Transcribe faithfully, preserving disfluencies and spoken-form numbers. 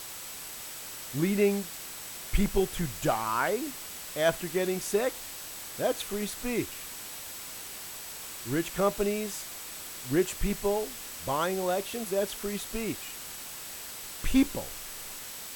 leading people to die after getting sick, that's free speech. Rich companies, rich people buying elections, that's free speech. People